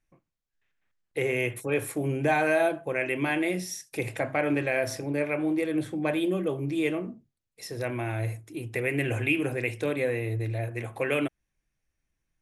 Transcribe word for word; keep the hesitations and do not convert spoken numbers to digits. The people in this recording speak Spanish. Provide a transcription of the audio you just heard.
Eh, fue fundada por alemanes que escaparon de la Segunda Guerra Mundial en un submarino, lo hundieron, y se llama, y te venden los libros de la historia de, de la- de los colonos.